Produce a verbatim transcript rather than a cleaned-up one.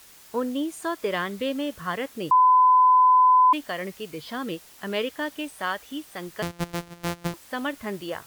उन्नीस सौ तिरानवे में भारत ने करण की दिशा में अमेरिका के साथ ही संकल्प समर्थन दिया।